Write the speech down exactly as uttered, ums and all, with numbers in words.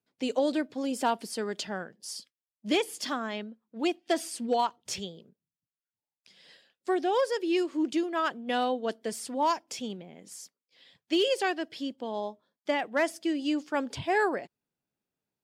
the older police officer returns, this time with the SWAT team. For those of you who do not know what the SWAT team is, these are the people that rescue you from terrorists.